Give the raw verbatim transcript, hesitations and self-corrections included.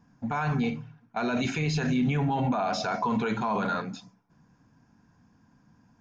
compagni alla difesa di New Mombasa contro i Covenant.